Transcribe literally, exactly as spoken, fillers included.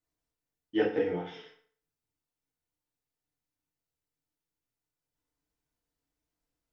やってみます。